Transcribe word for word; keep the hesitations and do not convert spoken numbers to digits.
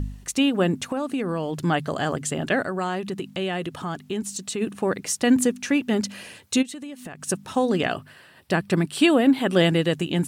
when twelve-year-old Michael Alexander arrived at the A I DuPont Institute for extensive treatment due to the effects of polio. Doctor McEwen had landed at the institute